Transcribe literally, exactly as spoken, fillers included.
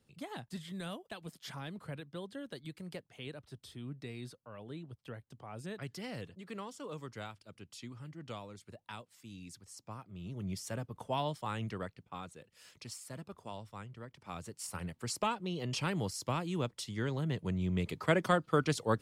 Yeah. Did you know that with Chime Credit Builder that you can get paid up to two days early with direct deposit? I did. You can also overdraft up to two hundred dollars without fees with SpotMe when you set up a qualifying direct deposit. Just set up a qualifying direct deposit, sign up for SpotMe, and Chime will spot you up to your limit when you make a credit card purchase or